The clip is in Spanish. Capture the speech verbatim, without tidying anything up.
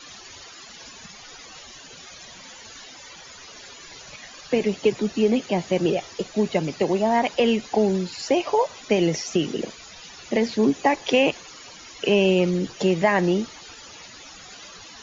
Pero es que tú tienes que hacer, mira, escúchame, te voy a dar el consejo del siglo. Resulta que, eh, que Dani